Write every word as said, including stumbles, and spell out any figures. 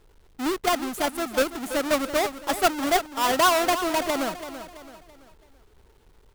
मी त्या दिवसाचे बेत विसरलो होतो असं म्हणत आरडाओरडा केला त्यानं.